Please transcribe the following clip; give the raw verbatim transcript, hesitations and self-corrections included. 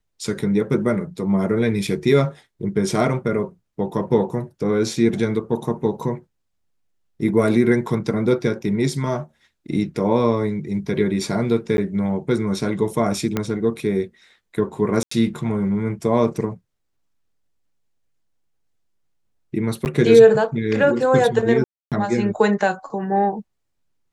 Hasta que un día, pues bueno, tomaron la iniciativa, empezaron, pero poco a poco, todo es ir yendo poco a poco, igual ir encontrándote a ti misma y todo in- interiorizándote, no, pues no es algo fácil, no es algo que, que ocurra así como de un momento a otro, y más porque yo Sí, siento ¿verdad? que Creo que las voy a tener personalidades más en cambian. cuenta cómo